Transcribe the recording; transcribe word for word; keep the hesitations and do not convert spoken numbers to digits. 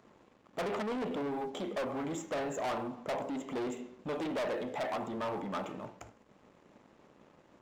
But they continue to keep a bullish stance on properties plays, noting that the impact on demand will be marginal.